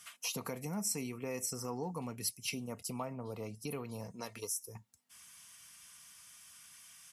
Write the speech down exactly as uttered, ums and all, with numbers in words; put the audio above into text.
что координация является залогом обеспечения оптимального реагирования на бедствия.